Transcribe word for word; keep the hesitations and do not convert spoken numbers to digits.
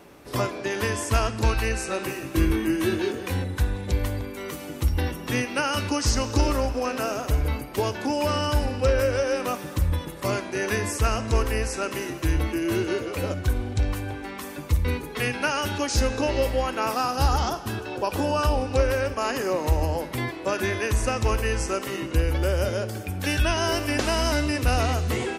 Fandelesa konezali ninakushukuru Bwana kwa kuwa umwema. Fandelesa konezali ninakushukuru Bwana kwa kuwa umwema yo. Fandelesa konezali nina nina nina